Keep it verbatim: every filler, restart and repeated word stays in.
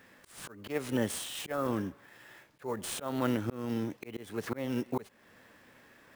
forgiveness shown towards someone whom it is within, with